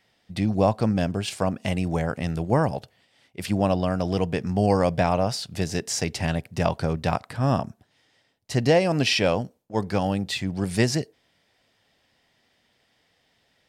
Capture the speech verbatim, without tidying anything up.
do welcome members from anywhere in the world. If you want to learn a little bit more about us, visit satanic delco dot com. Today on the show, we're going to revisit